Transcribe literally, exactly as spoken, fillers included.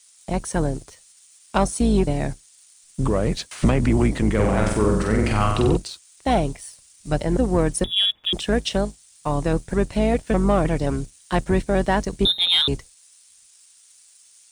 Excellent. I'll see you there. Great. Maybe we can go out for a drink afterwards? Thanks, but in the words of Churchill, although prepared for martyrdom, I prefer that it be made.